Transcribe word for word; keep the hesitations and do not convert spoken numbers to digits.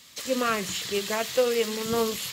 Мальчики, готовим у нас